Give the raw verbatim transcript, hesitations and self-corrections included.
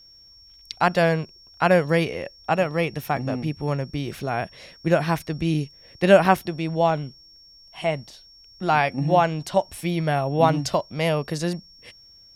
I don't I don't rate it. I don't rate the fact mm. that people want to beef. Like, we don't have to be, they don't have to be one head, like mm-hmm. one top female, one mm. top male, because there's